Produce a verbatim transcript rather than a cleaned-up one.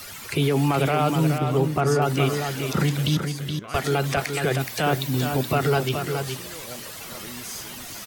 che io m'aggrado devo parlare di ridi, parlare d'actualità, devo parlare di